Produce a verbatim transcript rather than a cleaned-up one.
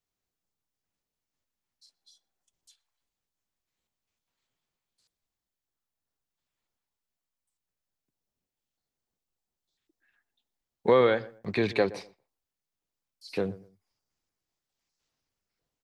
Ouais, ouais, ok, je capte. Je capte.